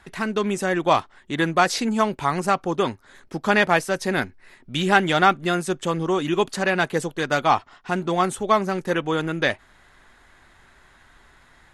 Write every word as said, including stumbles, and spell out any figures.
탄도미사일과 이른바 신형 방사포 등 북한의 발사체는 미한 연합연습 전후로 일곱 차례나 계속되다가 한동안 소강 상태를 보였는데